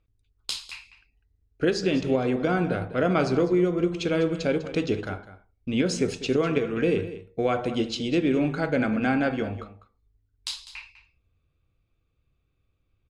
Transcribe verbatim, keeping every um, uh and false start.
President wa Uganda baramazira obwire obuli ku kirayo bukyali kutegeka ni Joseph Kironde Lule owategekire ebiru nkaaga na munaana byonka.